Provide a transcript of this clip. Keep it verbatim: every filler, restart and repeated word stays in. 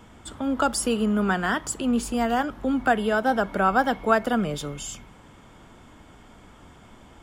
Un cop siguin nomenats, iniciaran un període de prova de quatre mesos.